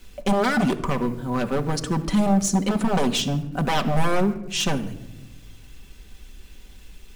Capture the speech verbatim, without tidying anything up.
An immediate problem, however, was to obtain some information about Morrow Shirley.